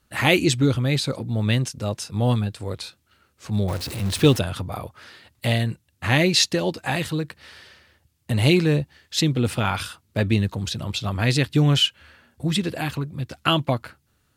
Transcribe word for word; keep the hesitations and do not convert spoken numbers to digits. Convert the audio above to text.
Hij is burgemeester op het moment dat Mohammed wordt vermoord in het speeltuingebouw. En hij stelt eigenlijk een hele simpele vraag bij binnenkomst in Amsterdam. Hij zegt, jongens, hoe zit het eigenlijk met de aanpak